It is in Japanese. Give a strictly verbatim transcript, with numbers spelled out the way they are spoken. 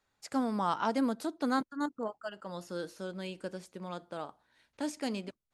しかもまあ、あ、でもちょっとなんとなくわかるかも、そ、その言い方してもらったら。確かに、でも